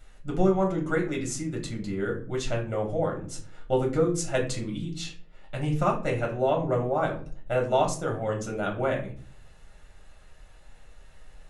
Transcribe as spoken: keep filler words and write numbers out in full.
The boy wondered greatly to see the two deer, which had no horns, while the goats had two each, and he thought they had long run wild, and had lost their horns in that way.